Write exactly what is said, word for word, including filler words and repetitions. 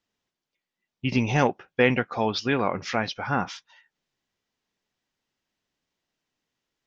Needing help, Bender calls Layla on Fry's behalf.